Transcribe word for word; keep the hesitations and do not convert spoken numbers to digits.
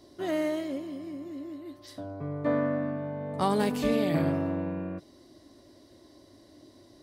All I care